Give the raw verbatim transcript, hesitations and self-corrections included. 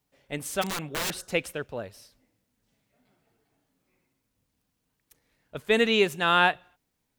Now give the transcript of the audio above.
and someone worse takes their place. Affinity is not